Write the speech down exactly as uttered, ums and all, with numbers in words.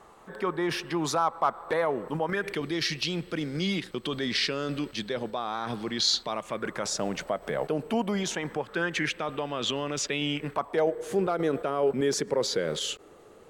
que eu deixo de usar papel, no momento que eu deixo de imprimir, eu estou deixando de derrubar árvores para a fabricação de papel. Então tudo isso é importante, o Estado do Amazonas tem um papel fundamental nesse processo.